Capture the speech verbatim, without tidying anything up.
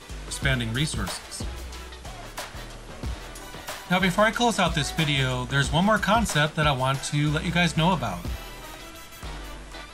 expanding resources. Now before I close out this video, there's one more concept that I want to let you guys know about.